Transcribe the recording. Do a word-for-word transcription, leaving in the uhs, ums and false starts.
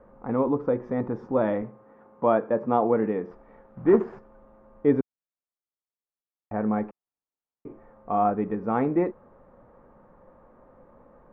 I know it looks like Santa's sleigh, but that's not what it is. This is a I had my uh, they designed it.